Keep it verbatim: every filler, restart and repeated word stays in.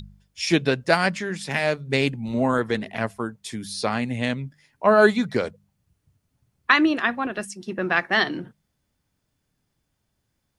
Should the Dodgers have made more of an effort to sign him, or are you good? I mean, I wanted us to keep him back then.